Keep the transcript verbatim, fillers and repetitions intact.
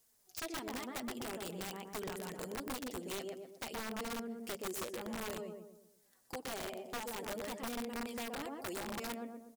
Chất làm mát đã bị đỏ đẩy mạnh từ loạt phản ứng ước nghiệm thử nghiệm tại Yongbyon kể từ giữa tháng mười. Cụ thể là phản ứng hạt nhân năm mê ga oát của Yongbyon